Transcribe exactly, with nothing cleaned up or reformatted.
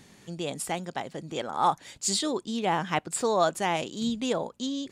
零点三个百分点了哦，指数依然还不错，在一六一